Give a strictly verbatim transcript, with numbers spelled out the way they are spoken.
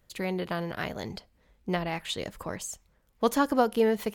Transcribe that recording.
stranded on an island. Not actually, of course. We'll talk about gamification